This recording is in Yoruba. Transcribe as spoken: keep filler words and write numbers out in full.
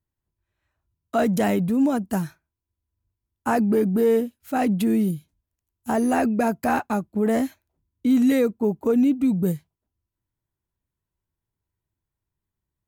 ọjà ìdúmọ̀tà àgbègbè fájuyì alágbàká àkúrẹ́ ilé kókó ní dùgbẹ̀